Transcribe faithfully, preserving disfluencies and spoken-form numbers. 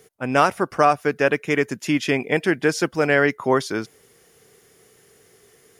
a not-for-profit dedicated to teaching interdisciplinary courses.